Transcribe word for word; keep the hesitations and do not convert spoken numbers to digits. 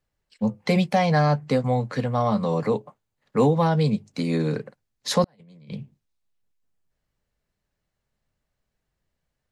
乗ってみたいなって思う車は、あの、ロ、ローバーミニっていう、初代ミニ。